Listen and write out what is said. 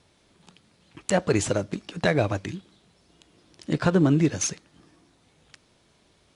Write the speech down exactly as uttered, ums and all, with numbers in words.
त्या परिसरातील किंवा त्या गावातील एखादं मंदिर असेल,